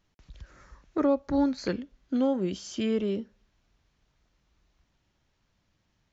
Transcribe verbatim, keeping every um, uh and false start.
рапунцель новые серии